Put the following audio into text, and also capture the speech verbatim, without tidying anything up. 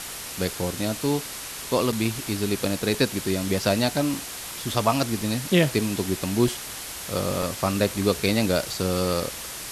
backcourtnya tuh kok lebih easily penetrated gitu, yang biasanya kan susah banget gitu nih yeah. tim untuk ditembus. uh, Van Dijk juga kayaknya nggak se